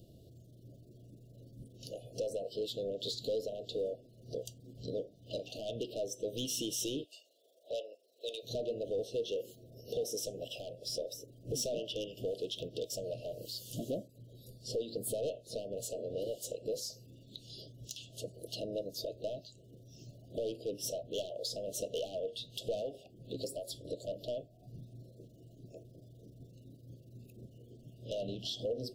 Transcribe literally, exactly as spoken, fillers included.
Yeah, it does that occasionally when it just goes on to a, the, to the time, because the V C C, when, when you plug in the voltage, it pulls some of the counters. So the sudden change in voltage can take some of the counters. Okay. So you can set it. So I'm going to set the minutes like this. So ten minutes like that. Or you could set the hours. So I'm going to set the hour to twelve, because that's the current time. And you just hold this